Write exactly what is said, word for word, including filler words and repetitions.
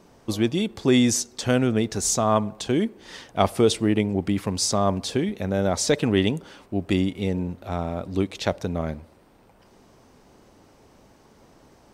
With you, please turn with me to Psalm two. Our first reading will be from Psalm two, and then our second reading will be in uh, Luke chapter nine.